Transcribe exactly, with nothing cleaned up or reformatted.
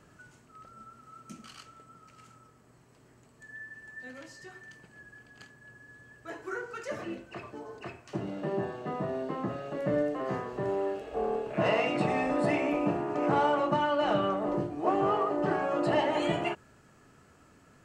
보시죠. 왜 불을 끄죠? A to Z, all of our love, one through ten.